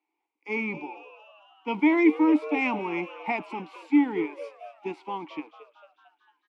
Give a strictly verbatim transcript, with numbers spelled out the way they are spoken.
Able. The very first family had some serious dysfunction.